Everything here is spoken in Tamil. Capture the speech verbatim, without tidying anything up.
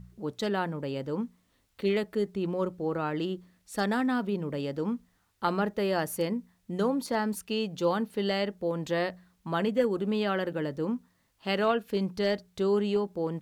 ஒச்சலானுடையதும், கிழக்கு திமோர் போராளி சனானாவினுடையதும், அமர்தயா சென், நோம் சாம்ஸ்கி, ஜான் பில்ஐர் போன்ற மனித உரிமையாளர்களதும், ஹெரால்ட் பின்ட்டர், டோரியோ போன்ற